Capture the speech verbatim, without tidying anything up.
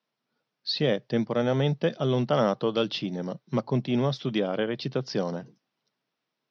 Si è temporaneamente allontanato dal cinema, ma continua a studiare recitazione.